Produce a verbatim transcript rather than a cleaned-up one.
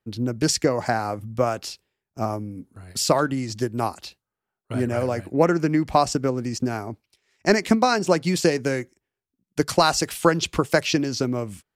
Nabisco have, but um, right. Sardi's did not. Right, you know, right, like right. what are the new possibilities now? And it combines, like you say, the the classic French perfectionism of